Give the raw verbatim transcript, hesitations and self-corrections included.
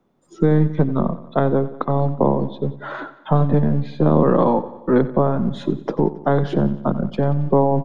Second, add Gumball's contain several references to action and Jambo